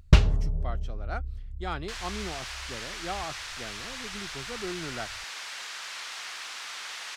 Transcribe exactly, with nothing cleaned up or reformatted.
küçük parçalara, yani amino asitlere, yağ asitlerine ve glikoza bölünürler.